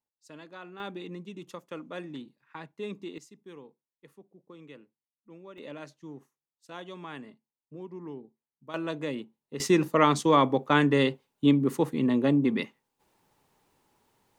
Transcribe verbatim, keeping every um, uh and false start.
Senegal naɓe ene jiɗi coftal ɓalli ha tengti e sippiro e fukku koyngel ɗum waɗi Elas Diouf, Sadio Mane, Modou Lo, Balla Gaye e Sil François Bocandé yimɓe fof ina gandi ɓe.